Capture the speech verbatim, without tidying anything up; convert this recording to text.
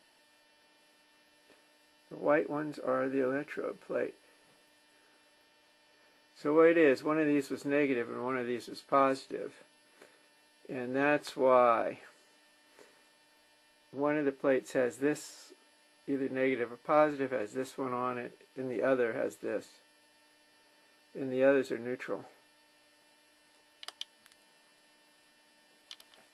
The white ones are the electrode plate. So what it is, one of these was negative and one of these was positive. And that's why one of the plates has this, either negative or positive, has this one on it, and the other has this. And the others are neutral.